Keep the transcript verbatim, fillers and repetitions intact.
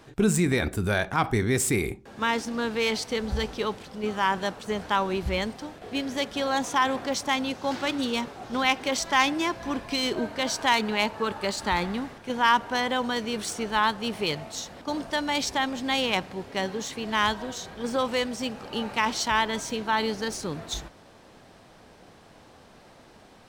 presidente da A P B C. Mais uma vez temos aqui a oportunidade de apresentar o evento. Vimos aqui lançar o Castanho e Companhia. Não é castanha porque o castanho é a cor castanho, que dá para uma diversidade de eventos. Como também estamos na época dos finados, resolvemos encaixar assim vários assuntos.